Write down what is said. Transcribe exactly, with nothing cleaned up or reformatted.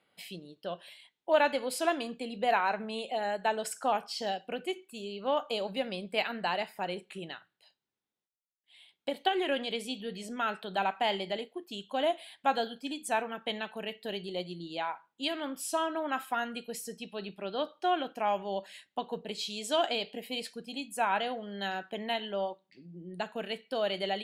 finito. Ora devo solamente liberarmi eh, dallo scotch protettivo e ovviamente andare a fare il clean up. Per togliere ogni residuo di smalto dalla pelle e dalle cuticole vado ad utilizzare una penna correttore di Lady Lia. Io non sono una fan di questo tipo di prodotto, lo trovo poco preciso e preferisco utilizzare un pennello da correttore della